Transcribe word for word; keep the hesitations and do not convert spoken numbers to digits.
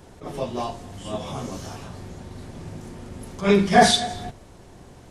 Allah subhanahu wa ta'ala. Kon kes